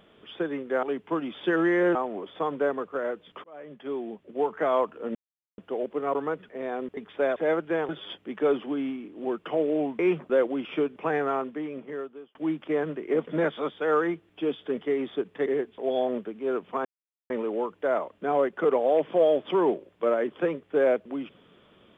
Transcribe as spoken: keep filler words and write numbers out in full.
sitting down pretty serious with some Democrats trying to work out and to open government, and it's that evidence because we were told that we should plan on being here this weekend if necessary, just in case it takes long to get it finally worked out. Now, it could all fall through, but I think that we